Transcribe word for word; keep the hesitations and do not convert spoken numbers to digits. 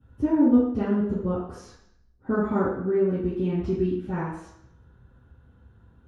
Sarah looked down at the books. Her heart really began to beat fast.